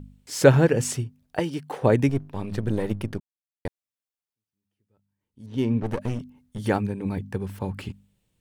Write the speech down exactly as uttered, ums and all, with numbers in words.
ꯁꯍꯔ ꯑꯁꯤ ꯑꯩꯒꯤ ꯈ꯭ꯋꯥꯏꯗꯒꯤ ꯄꯥꯝꯖꯕ ꯂꯥꯏꯔꯤꯛꯀꯤ ꯗꯨꯀꯥꯟ ꯑꯣꯏꯈꯤꯕ ꯌꯦꯡꯕꯗ ꯑꯩ ꯌꯥꯝꯅ ꯅꯨꯡꯉꯥꯏꯇꯕ ꯐꯥꯎꯈꯤ꯫